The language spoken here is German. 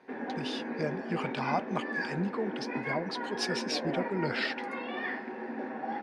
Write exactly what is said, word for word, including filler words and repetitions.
Dadurch werden ihre Daten nach Beendigung des Bewerbungsprozesses wieder gelöscht.